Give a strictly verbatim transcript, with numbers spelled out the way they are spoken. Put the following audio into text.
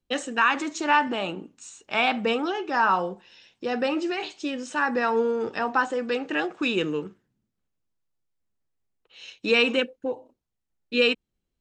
Minha cidade é Tiradentes. É bem legal. E é bem divertido, sabe? É um, é um passeio bem tranquilo. E aí depois.